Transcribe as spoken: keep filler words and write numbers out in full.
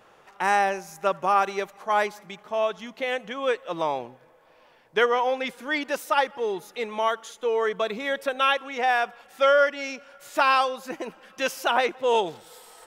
as the body of Christ because you can't do it alone. There were only three disciples in Mark's story, but here tonight we have thirty thousand disciples.